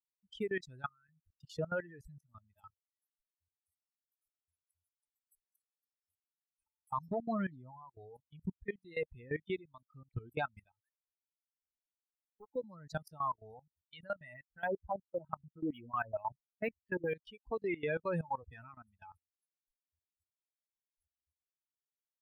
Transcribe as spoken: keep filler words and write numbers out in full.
키를 저장한 딕셔너리를 생성합니다. 반복문을 이용하고 인풋 필드의 배열 길이만큼 돌게 합니다. 복구문을 작성하고 이넘의 try type 함수를 이용하여 텍스트를 키코드의 열거형으로 변환합니다.